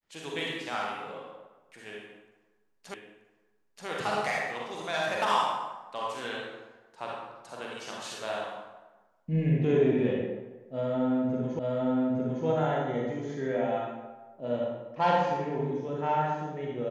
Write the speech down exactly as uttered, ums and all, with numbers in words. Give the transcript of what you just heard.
制度背景下一个就是特特别它的改革步子迈得太大了，导致它它的理想失败了。嗯，对对对，嗯、怎么说？嗯、怎么说呢？也就是，呃，他其实我就说他是那个。